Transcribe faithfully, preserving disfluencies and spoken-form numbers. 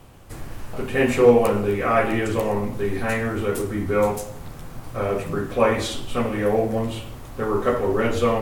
potential and the ideas on the hangars that would be built uh, to replace some of the old ones. There were a couple of red zone